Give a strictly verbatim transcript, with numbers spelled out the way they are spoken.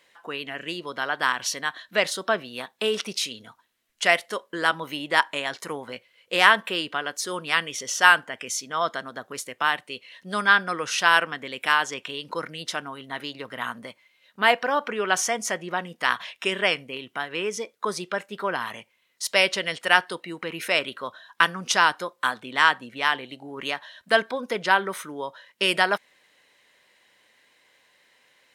in arrivo dalla Darsena verso Pavia e il Ticino. Certo, la movida è altrove e anche i palazzoni anni sessanta che si notano da queste parti non hanno lo charme delle case che incorniciano il Naviglio Grande, ma è proprio l'assenza di vanità che rende il pavese così particolare, specie nel tratto più periferico, annunciato, al di là di Viale Liguria, dal ponte giallo fluo e dalla